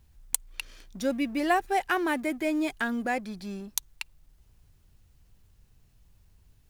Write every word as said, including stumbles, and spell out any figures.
Dzobibi la ƒe amadede nye aŋgbaɖiɖi.